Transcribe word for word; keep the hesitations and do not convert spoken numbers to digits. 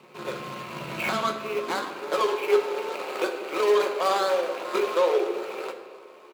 charity and fellowship that glorify the soul.